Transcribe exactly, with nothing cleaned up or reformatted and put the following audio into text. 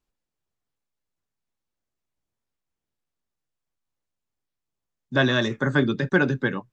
Dale, dale, perfecto, te espero, te espero.